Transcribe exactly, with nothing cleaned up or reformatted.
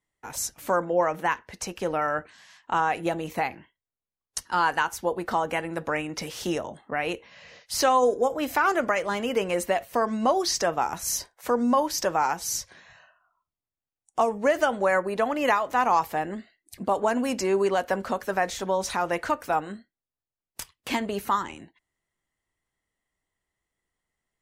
us for more of that particular uh, yummy thing. Uh, that's what we call getting the brain to heal, right? So what we found in Bright Line Eating is that for most of us, for most of us, a rhythm where we don't eat out that often, but when we do, we let them cook the vegetables how they cook them, can be fine.